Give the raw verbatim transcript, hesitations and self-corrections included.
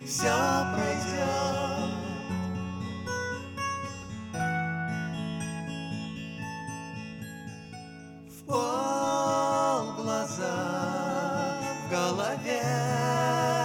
все пройдет. В полглаза, в голове